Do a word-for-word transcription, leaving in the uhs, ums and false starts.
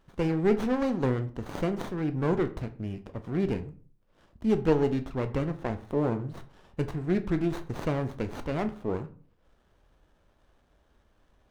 They originally learned the sensory motor technique of reading, the ability to identify forms and to reproduce the sounds they stand for.